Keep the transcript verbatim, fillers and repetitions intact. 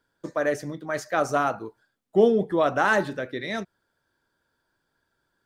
parece muito mais casado com o que o Haddad está querendo,